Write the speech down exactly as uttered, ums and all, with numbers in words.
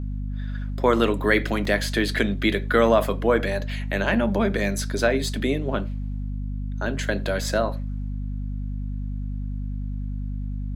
Poor little Great Poindexters couldn't beat a girl off a boy band, and I know boy bands because I used to be in one. I'm Trent Darcell.